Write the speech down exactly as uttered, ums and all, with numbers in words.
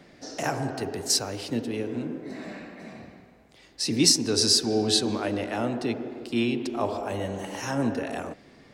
Ernte bezeichnet werden. Sie wissen, dass es, wo es um eine Ernte geht, auch einen Herrn der Ernte